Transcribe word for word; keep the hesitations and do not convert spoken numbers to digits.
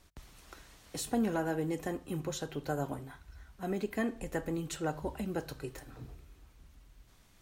Espainola da benetan inposatuta dagoena, Amerikan eta penintsulako hainbat tokitan.